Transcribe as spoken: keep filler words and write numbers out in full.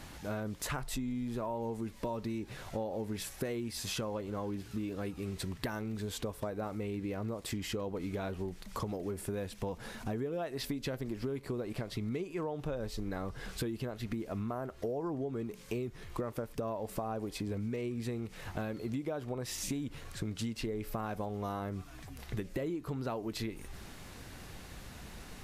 um, tattoos all over his body or over his face to show, like, you know, he's being like in some gangs and stuff like that. Maybe, I'm not too sure what you guys will come up with for this, but I really like this feature. I think it's really cool that you can actually make your own person now, so you can actually be a man or a woman in Grand Theft Auto five, which is amazing. Um, if you guys want to see some G T A five online, the day it comes out, which is